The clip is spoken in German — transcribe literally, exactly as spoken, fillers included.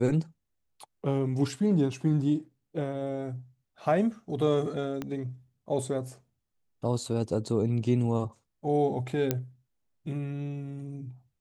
bin. Ähm, wo spielen die? Spielen die äh, heim oder äh, Ding, auswärts? Auswärts, also in Genua. Oh, okay. Mm,